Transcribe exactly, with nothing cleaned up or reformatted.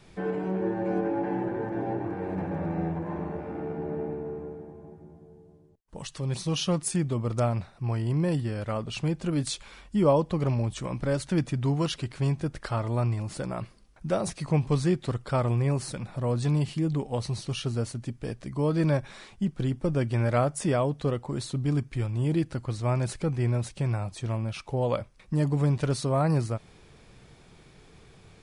Poštovani slušalci, dobar dan. Moje ime je Radoš Mitrović i u Autogramu ću vam predstaviti duvački kvintet Carla Nielsena. Danski kompozitor Carl Nielsen rođen je hiljadu osamsto šezdeset pete. godine i pripada generaciji autora koji su bili pioniri takozvane skandinavske nacionalne škole. Njegovo interesovanje za